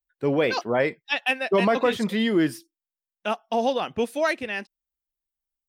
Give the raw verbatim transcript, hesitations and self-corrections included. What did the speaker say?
the weight, no, right? And, and, so and, my okay, question so, to you is, uh, oh, hold on. Before I can answer,